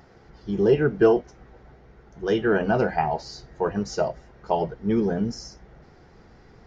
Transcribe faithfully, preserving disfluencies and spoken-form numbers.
He later built later another house for himself, called Newlands.